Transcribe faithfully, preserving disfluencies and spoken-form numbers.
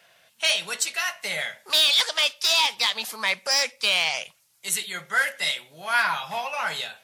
Hey, what you got there? Man, look what my dad got me for my birthday. Is it your birthday? Wow, how old are you?